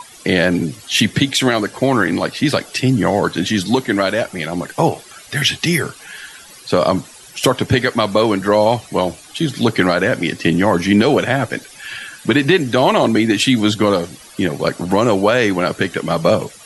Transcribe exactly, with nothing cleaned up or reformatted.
And she peeks around the corner and like she's like ten yards and she's looking right at me. And I'm like, oh, there's a deer. So I'm start to pick up my bow and draw. Well, she's looking right at me at ten yards. You know what happened. But it didn't dawn on me that she was going to, you know, like run away when I picked up my bow.